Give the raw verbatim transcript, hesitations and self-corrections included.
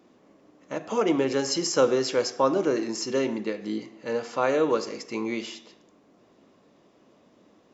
Airport Emergency Service responded to the incident immediately and the fire was extinguished.